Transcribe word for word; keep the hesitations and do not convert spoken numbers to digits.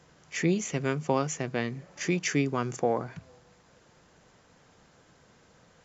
three seven four seven three three one four